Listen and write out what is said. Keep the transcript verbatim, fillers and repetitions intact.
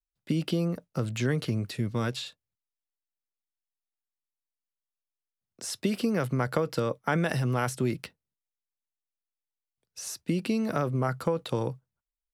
Speaking of drinking too much, speaking of Makoto, I met him last week. Speaking of Makoto,